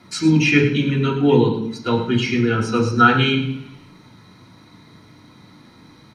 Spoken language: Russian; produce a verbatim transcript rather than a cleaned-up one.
В случаях именно голод стал причиной осознаний,